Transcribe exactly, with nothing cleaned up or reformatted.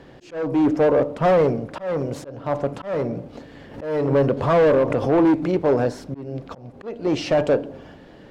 shall be for a time, times and half a time. And when the power of the holy people has been completely shattered,